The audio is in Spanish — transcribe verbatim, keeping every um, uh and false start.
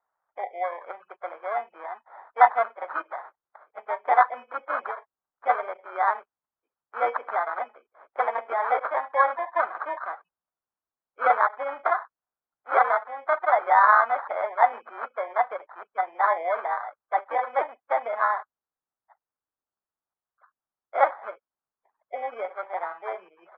o, o el que te leyó decían, y hacer tres citas. Entonces era un pitillo que le metían leche, claramente, que le metían leche en polvo con azúcar. Y en la punta, y en la punta traía, no sé, una liguita, una cerquita, una vela, cualquier pendejada. Ese, y esos eran de mis